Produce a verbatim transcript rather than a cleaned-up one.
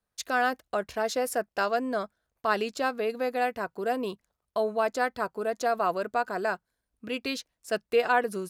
राजकाणांत अठराशें सत्तावन्न पालींच्या वेगवेगळ्या ठाकुरांनी औवाच्या ठाकुराच्या वावरपाखाला ब्रिटीश सत्तेआड झूज